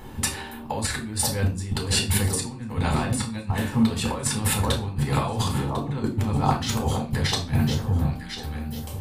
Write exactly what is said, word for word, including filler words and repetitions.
Ausgelöst werden sie durch Infektionen oder Reizungen, durch äußere Faktoren wie Rauch oder Überbeanspruchung der Stimme.